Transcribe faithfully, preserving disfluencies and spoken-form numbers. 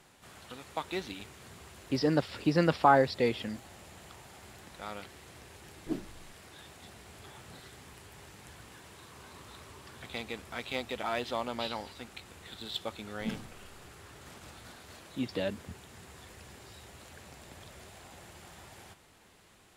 Where the fuck is he? He's in the f he's in the fire station. Got it. I can't get I can't get eyes on him. I don't think because it's fucking rain. He's dead.